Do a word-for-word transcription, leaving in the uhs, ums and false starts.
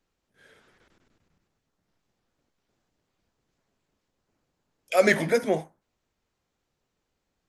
Ah, mais complètement.